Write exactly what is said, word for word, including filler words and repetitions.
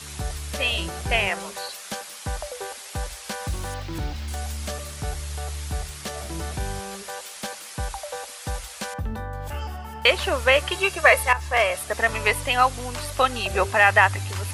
Sim, temos. Deixa eu ver que dia que vai ser a festa, pra mim ver se tem algum disponível para a data que você